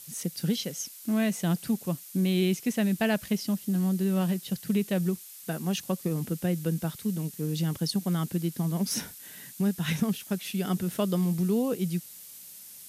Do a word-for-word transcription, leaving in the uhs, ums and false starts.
cette richesse. Ouais, c'est un tout, quoi. Mais est-ce que ça met pas la pression, finalement, de devoir être sur tous les tableaux ? Bah, moi, je crois qu'on ne peut pas être bonne partout, donc euh, j'ai l'impression qu'on a un peu des tendances. Moi, par exemple, je crois que je suis un peu forte dans mon boulot, et du coup,